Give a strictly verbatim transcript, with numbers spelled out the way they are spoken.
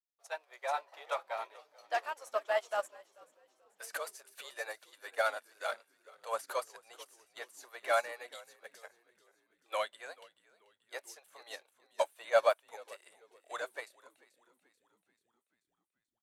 Vegan geht doch gar nicht. Da kannst du es doch gleich lassen. Es kostet viel Energie, Veganer zu sein. Doch es kostet nichts, jetzt zu veganer Energie zu wechseln. Neugierig? Jetzt informieren auf vegawatt punkt de oder Facebook.